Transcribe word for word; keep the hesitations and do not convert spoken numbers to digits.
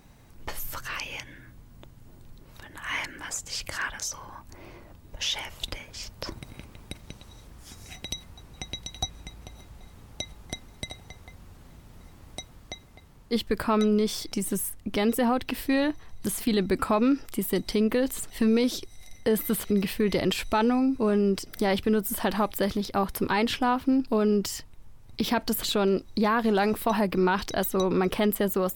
befreien von allem, was dich gerade so beschäftigt. Ich bekomme nicht dieses Gänsehautgefühl, das viele bekommen, diese Tingles. Für mich ist es ein Gefühl der Entspannung und ja, ich benutze es halt hauptsächlich auch zum Einschlafen und ich habe das schon jahrelang vorher gemacht. Also man kennt es ja so aus